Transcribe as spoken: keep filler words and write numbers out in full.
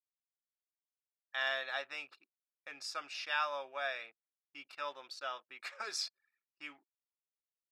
And I think in some shallow way, he killed himself because he